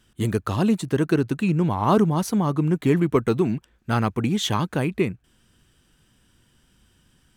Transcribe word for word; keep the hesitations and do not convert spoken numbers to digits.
எங்க காலேஜ் திறக்கறதுக்கு இன்னும் ஆறு மாசம் ஆகும்னு கேள்விப்பட்டதும் நான் அப்படியே ஷாக் ஆயிட்டேன்.